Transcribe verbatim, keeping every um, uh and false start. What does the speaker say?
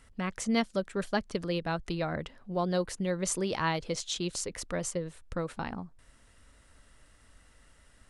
Maxineff looked reflectively about the yard, while Noakes nervously eyed his chief's expressive profile.